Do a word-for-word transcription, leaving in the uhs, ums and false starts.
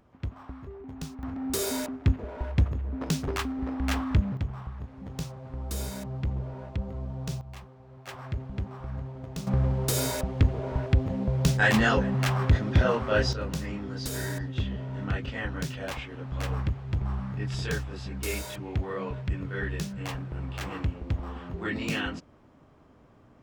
I knelt, compelled by some nameless urge, and my camera captured a puddle. Its surface a gate to a world inverted and uncanny, where neons